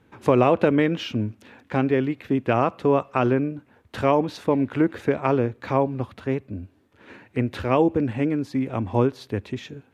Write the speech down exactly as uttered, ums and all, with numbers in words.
Vor lauter Menschen kann der Liquidator allen Traums vom Glück für alle kaum noch treten. In Trauben hängen sie am Holz der Tische.